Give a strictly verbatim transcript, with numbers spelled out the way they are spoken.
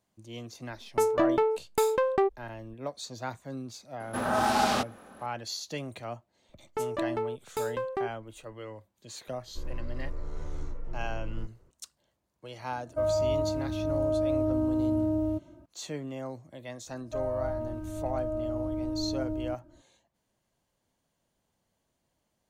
the international break, and lots has happened. Um, I had a stinker in game week three, uh, which I will discuss in a minute. Um, we had obviously internationals, England winning two nil against Andorra and then five nil against Serbia.